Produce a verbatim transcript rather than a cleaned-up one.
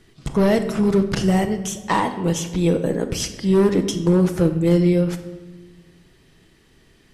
Bright cool planet's atmosphere and obscure its more familiar